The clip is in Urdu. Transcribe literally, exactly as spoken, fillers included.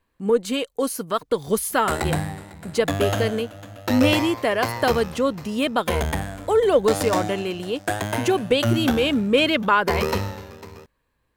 مجھے اس وقت غصہ آ گیا جب بیکر نے میری طرف توجہ دیے بغیر ان لوگوں سے آرڈر لے لیے جو بیکری میں میرے بعد آئے تھے۔